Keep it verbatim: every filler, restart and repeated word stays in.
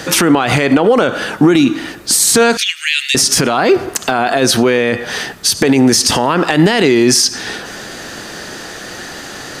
through my head, and I want to really circle around this today uh, as we're spending this time, and that is